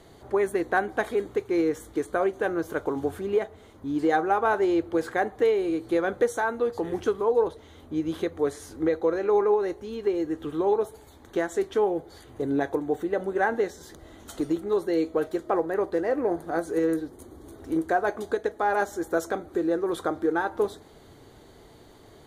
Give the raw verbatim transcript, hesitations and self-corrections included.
pues de tanta gente que, es, que está ahorita en nuestra colombofilia, y de hablaba de pues gente que va empezando y con sí. muchos logros, y dije pues me acordé luego, luego de ti, de, de tus logros que has hecho en la colombofilia muy grandes, que dignos de cualquier palomero tenerlo. Has, eh, en cada club que te paras estás peleando los campeonatos.